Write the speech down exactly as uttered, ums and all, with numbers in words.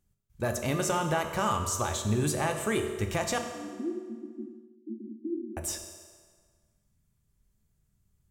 That's amazon.com slash news ad free to catch up. That's